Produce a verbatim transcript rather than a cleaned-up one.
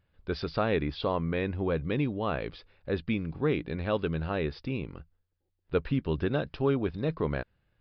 The society saw men who had many wives as being great and held them in high esteem. The people did not toy with necromancy.